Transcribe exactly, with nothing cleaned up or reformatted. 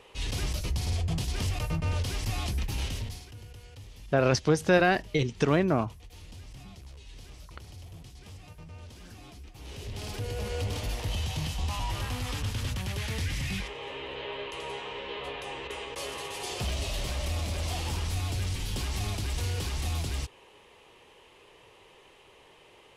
La respuesta era el trueno.